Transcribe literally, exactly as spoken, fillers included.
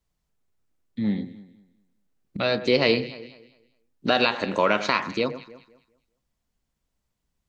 Ừ. Mà chị thấy Đà Lạt thành có đặc sản chứ không?